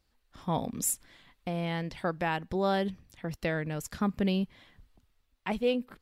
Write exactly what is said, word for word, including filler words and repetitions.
Holmes and her bad blood, her Theranos company. I think